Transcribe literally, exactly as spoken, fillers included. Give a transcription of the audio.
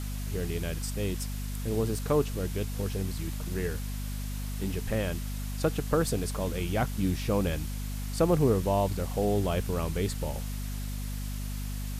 here in the United States, and was his coach for a good portion of his youth career. In Japan, such a person is called a Yakyu Shonen, someone who revolves their whole life around baseball.